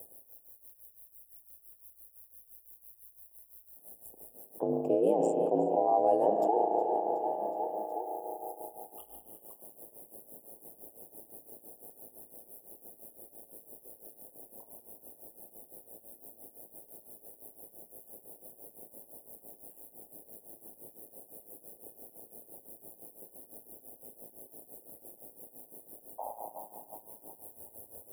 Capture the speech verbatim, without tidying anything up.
Ok, así como avalancha.